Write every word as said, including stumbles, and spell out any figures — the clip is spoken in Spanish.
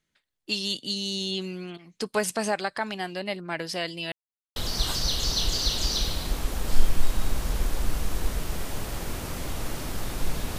y, y mm, tú puedes pasarla caminando en el mar, o sea, el nivel.